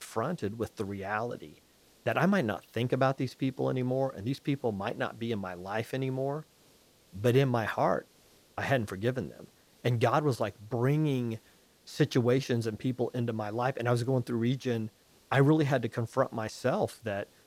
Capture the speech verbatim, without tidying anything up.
confronted with the reality that I might not think about these people anymore, and these people might not be in my life anymore, but in my heart, I hadn't forgiven them. And God was like bringing situations and people into my life. And I was going through region. I really had to confront myself that